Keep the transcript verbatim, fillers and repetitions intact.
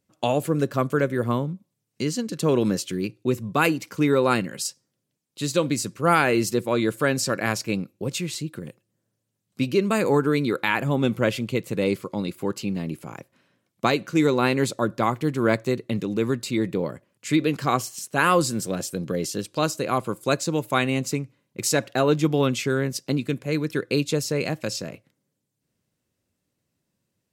all from the comfort of your home, isn't a total mystery with Byte clear aligners. Just don't be surprised if all your friends start asking, what's your secret? Begin by ordering your at-home impression kit today for only fourteen ninety-five dollars. Byte clear aligners are doctor-directed and delivered to your door. Treatment costs thousands less than braces, plus they offer flexible financing, accept eligible insurance, and you can pay with your H S A F S A.